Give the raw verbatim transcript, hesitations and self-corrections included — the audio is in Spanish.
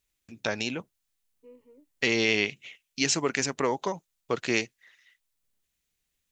fentanilo. Ujú. Eh, ¿y eso por qué se provocó? Porque